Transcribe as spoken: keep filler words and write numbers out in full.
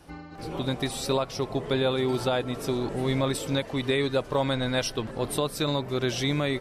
Studenti su se lakše okupljali u zajednicu, imali su neku ideju da promene nešto od socijalnog režima i